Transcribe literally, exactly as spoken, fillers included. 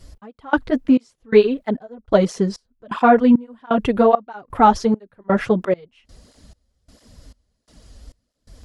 I talked at these three and other places, but hardly knew how to go about crossing the commercial bridge.